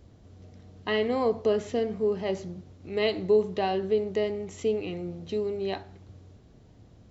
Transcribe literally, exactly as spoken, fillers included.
I know a person who has met both Davinder Singh and June Yap